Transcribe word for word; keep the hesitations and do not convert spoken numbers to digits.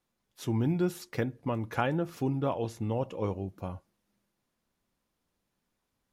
Zumindest kennt man keine Funde aus Nordeuropa.